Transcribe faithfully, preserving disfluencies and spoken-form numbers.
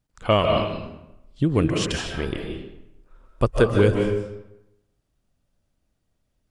Come, you understand me, but that with